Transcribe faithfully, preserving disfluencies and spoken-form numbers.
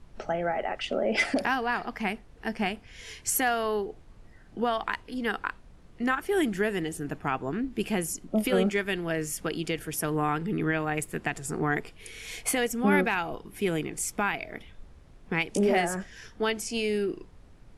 playwright, actually. Oh, wow. Okay. Okay. So, well, I, you know, not feeling driven isn't the problem, because mm-hmm. feeling driven was what you did for so long, and you realized that that doesn't work. So it's more mm. about feeling inspired, right? Because yeah. once you